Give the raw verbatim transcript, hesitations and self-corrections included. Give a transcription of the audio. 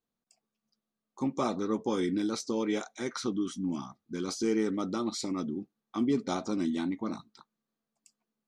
Comparvero poi nella storia "Exodus Noir" della serie Madame Xanadu, ambientata negli anni quaranta.